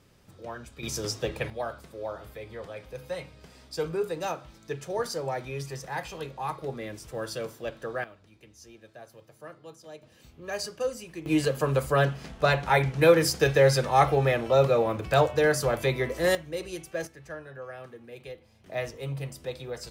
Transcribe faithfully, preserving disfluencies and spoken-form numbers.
orange pieces that can work for a figure like the Thing. So moving up, the torso I used is actually Aquaman's torso flipped around. You can see that that's what the front looks like. And I suppose you could use it from the front, but I noticed that there's an Aquaman logo on the belt there, so I figured, eh, maybe it's best to turn it around and make it as inconspicuous